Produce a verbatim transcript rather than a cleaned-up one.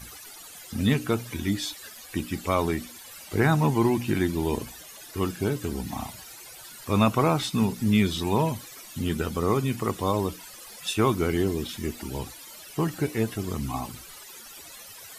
Мне, как лист пятипалый, прямо в руки легло, только этого мало. Понапрасну ни зло, ни добро не пропало, все горело светло, только этого мало.